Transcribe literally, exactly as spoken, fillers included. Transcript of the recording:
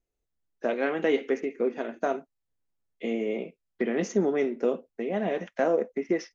O sea, claramente hay especies que hoy ya no están, eh, pero en ese momento debían haber estado especies